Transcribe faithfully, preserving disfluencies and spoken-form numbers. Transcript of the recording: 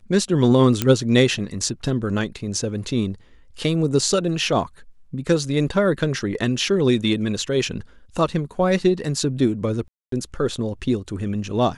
Mister Malone's resignation in September nineteen seventeen came with a sudden shock, because the entire country, and surely the administration, thought him quieted and subdued by the president's personal appeal to him in July.